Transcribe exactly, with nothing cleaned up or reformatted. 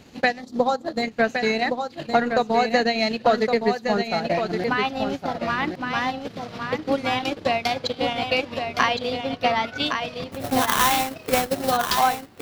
Parents बहुत ज़्यादा interest ले रहे हैं और उनका बहुत ज़्यादा यानी पॉजिटिव रिस्पांस आ रहा है। My name is Armaan, my name is Armaan, full name is paradise children academy, I live in Karachi, I live in I am eleven years old।